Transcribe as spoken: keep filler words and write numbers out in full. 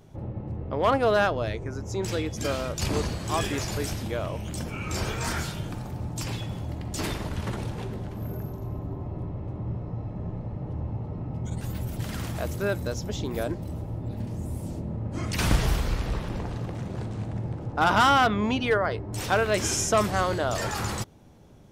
I want to go that way, because it seems like it's the most obvious place to go. That's the, that's the machine gun. Aha! Meteorite! How did I somehow know?